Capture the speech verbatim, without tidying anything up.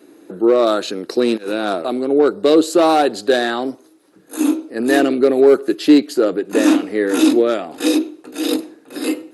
brush and clean it out. I'm going to work both sides down, and then I'm going to work the cheeks of it down here as well.